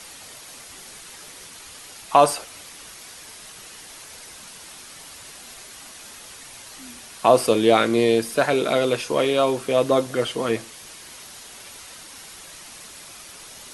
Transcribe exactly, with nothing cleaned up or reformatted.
حصل. حصل، يعني الساحل أغلى شوية وفيها ضجة شوية.